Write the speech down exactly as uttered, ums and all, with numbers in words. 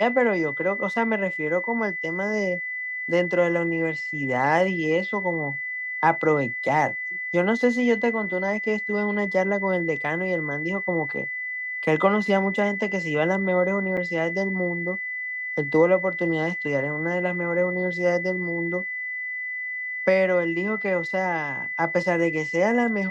Eh, pero yo creo que, o sea, me refiero como al tema de dentro de la universidad y eso, como aprovechar. Yo no sé si yo te conté una vez que estuve en una charla con el decano y el man dijo como que, que él conocía a mucha gente que se iba a las mejores universidades del mundo. Él tuvo la oportunidad de estudiar en una de las mejores universidades del mundo, pero él dijo que, o sea, a pesar de que sea la mejor